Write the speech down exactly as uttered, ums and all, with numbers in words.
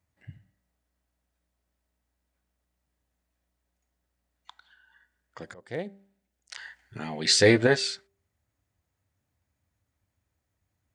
Click OK. Now we save this.